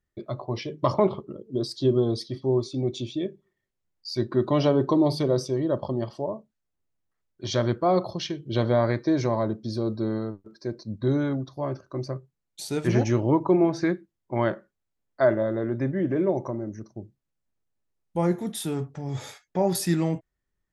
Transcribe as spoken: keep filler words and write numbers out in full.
accroché. Par contre, le- ce qui est, ce qu'il faut aussi notifier, c'est que quand j'avais commencé la série la première fois, j'avais pas accroché. J'avais arrêté genre à l'épisode euh, peut-être deux ou trois, un truc comme ça. C'est Et j'ai vrai? dû recommencer. Ouais. Ah, là, là, le début, il est lent quand même, je trouve. Bon, écoute, euh, pour- pas aussi long.